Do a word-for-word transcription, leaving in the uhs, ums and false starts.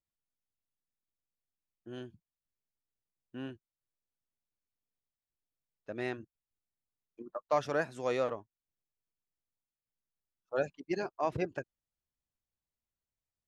إمم. إمم. تمام. متقطّعة شرايح صغيّرة. شرايح كبيرة؟ آه فهمتك.